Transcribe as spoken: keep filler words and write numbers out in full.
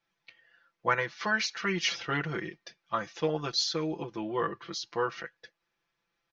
When I first reached through to it, I thought the soul of the work was perfect.